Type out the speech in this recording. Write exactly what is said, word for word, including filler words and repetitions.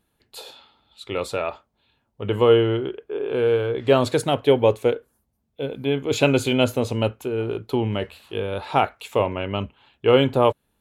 skulle jag säga. Och det var ju eh, ganska snabbt jobbat, för eh, det kändes ju nästan som ett eh, Tormek eh, hack för mig, men jag har ju inte haft